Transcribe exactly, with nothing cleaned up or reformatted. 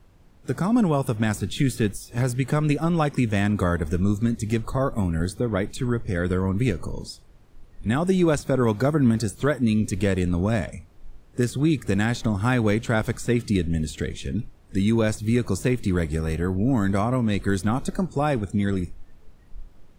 The Commonwealth of Massachusetts has become the unlikely vanguard of the movement to give car owners the right to repair their own vehicles. Now the U S federal government is threatening to get in the way. This week, the National Highway Traffic Safety Administration, the U S vehicle safety regulator, warned automakers not to comply with nearly